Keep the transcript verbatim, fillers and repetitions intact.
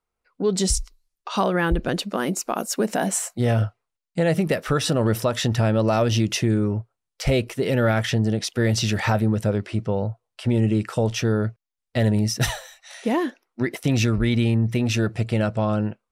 will just haul around a bunch of blind spots with us. Yeah. And I think that personal reflection time allows you to take the interactions and experiences you're having with other people, community, culture, enemies. Yeah. Re- things you're reading, things you're picking up on,